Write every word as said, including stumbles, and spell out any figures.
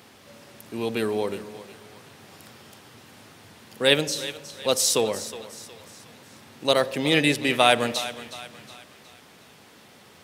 You will be rewarded. Ravens, let's soar. Let our communities be vibrant.